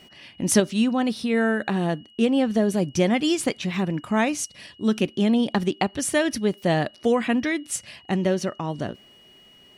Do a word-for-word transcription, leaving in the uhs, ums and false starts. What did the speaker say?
And so if you want to hear uh, any of those identities that you have in Christ, look at any of the episodes with the four hundreds, and those are all those.